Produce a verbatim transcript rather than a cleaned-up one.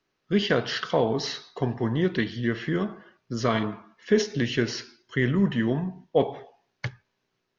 Richard Strauss komponierte hierfür sein "Festliches Präludium op.